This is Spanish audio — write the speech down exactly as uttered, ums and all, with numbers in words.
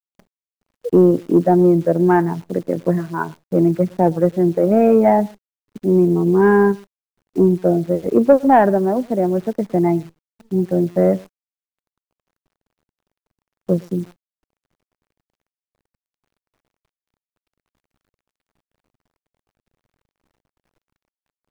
y, y también tu hermana, porque pues ajá, tienen que estar presentes ellas, y mi mamá, entonces, y pues la verdad me gustaría mucho que estén ahí, entonces, pues sí.